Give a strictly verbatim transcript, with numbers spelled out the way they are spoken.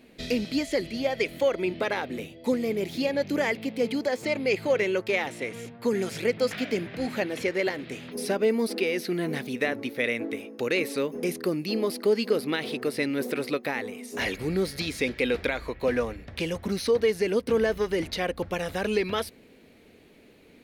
Empieza el día de forma imparable, con la energía natural que te ayuda a ser mejor en lo que haces, con los retos que te empujan hacia adelante. Sabemos que es una Navidad diferente, por eso escondimos códigos mágicos en nuestros locales. Algunos dicen que lo trajo Colón, que lo cruzó desde el otro lado del charco para darle más